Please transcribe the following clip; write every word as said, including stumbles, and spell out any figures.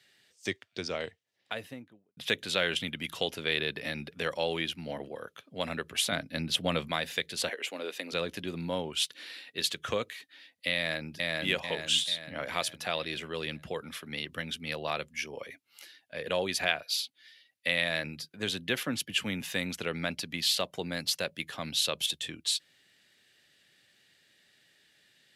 thick desire? I think thick desires need to be cultivated, and they're always more work, one hundred percent. And it's one of my thick desires. One of the things I like to do the most is to cook and, and be a host. And, and, you know, hospitality is really important for me. It brings me a lot of joy. It always has. And there's a difference between things that are meant to be supplements that become substitutes.